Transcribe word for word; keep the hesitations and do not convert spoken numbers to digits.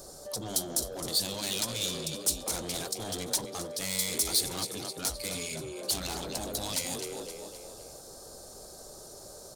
como por ese duelo y para mí era como muy importante hacer una película que, que hablara un poco de,